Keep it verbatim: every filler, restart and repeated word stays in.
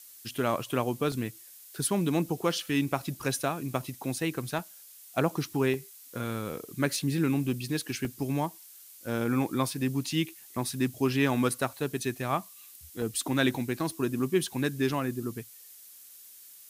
je te la je te la repose, mais très souvent, on me demande pourquoi je fais une partie de presta, une partie de conseil comme ça, alors que je pourrais euh, maximiser le nombre de business que je fais pour moi, euh, le, lancer des boutiques, lancer des projets en mode startup, et cetera, euh, puisqu'on a les compétences pour les développer, puisqu'on aide des gens à les développer.